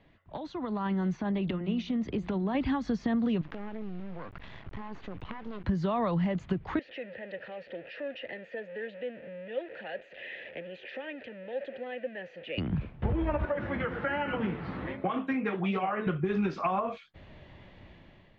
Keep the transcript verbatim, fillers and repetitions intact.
Also relying on Sunday donations is the Lighthouse Assembly of God in Newark. Pastor Pablo Pizarro heads the Christian Pentecostal Church and says there's been no cuts, and he's trying to multiply the messaging. But we want to pray for your families. One thing that we are in the business of